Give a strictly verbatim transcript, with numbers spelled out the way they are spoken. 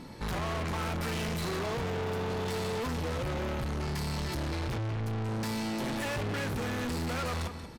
All my dreams were over, and everything fell apart.